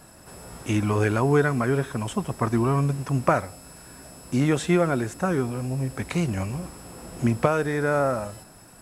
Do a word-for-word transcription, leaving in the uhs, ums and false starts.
y los de la U eran mayores que nosotros, particularmente un par. Y ellos iban al estadio, éramos muy pequeños, ¿no? Mi padre era